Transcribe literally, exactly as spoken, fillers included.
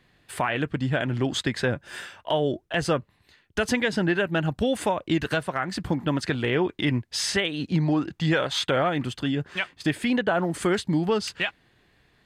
fejle på de her analogsticks her. Og altså, der tænker jeg sådan lidt, at man har brug for et referencepunkt, når man skal lave en sag imod de her større industrier. Ja. Så det er fint, at der er nogle first movers. Ja.